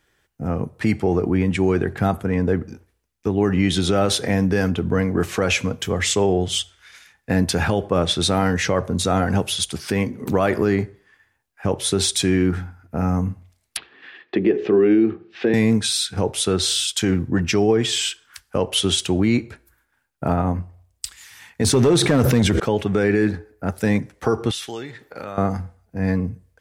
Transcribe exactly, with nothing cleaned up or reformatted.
uh, people that we enjoy their company, and they, the Lord uses us and them to bring refreshment to our souls and to help us as iron sharpens iron, helps us to think rightly, helps us to um, to get through things, helps us to rejoice, helps us to weep. Um, and so those kind of things are cultivated, I think, purposefully uh, and